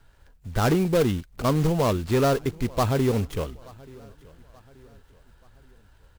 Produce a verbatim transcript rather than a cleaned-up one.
দারিংবাড়ী কান্ধমাল জেলার একটি পাহাড়ি অঞ্চল।